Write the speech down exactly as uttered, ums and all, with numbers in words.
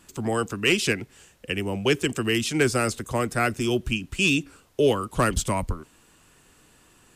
For more information, anyone with information is asked to contact the O P P or Crime Stopper.